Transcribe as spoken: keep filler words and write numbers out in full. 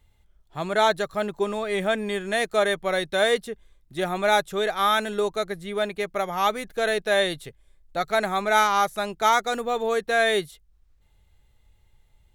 हमरा जखन कोनो एहन निर्णय करय पड़ैत अछि जे हमरा छोड़ि आन लोकक जीवनकेँ प्रभावित करैत अछि तखन हमरा आशङ्काक अनुभव होइत अछि।